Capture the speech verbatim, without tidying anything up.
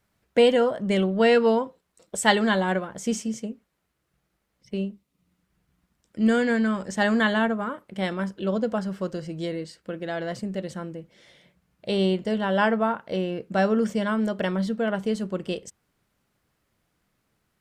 pero del huevo sale una larva. Sí, sí, sí, sí. No, no, no, sale una larva, que además luego te paso fotos si quieres, porque la verdad es interesante. Eh, entonces la larva eh, va evolucionando, pero además es súper gracioso porque